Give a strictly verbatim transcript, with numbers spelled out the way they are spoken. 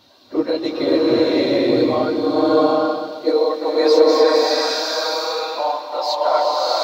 to dedicate